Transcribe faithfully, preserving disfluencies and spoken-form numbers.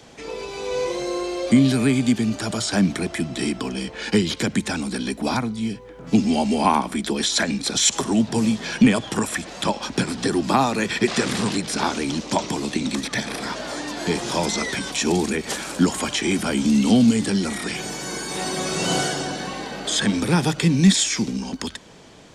Il re diventava sempre più debole e il capitano delle guardie, un uomo avido e senza scrupoli, ne approfittò per derubare e terrorizzare il popolo d'Inghilterra. E cosa peggiore, lo faceva in nome del re. Sembrava che nessuno potesse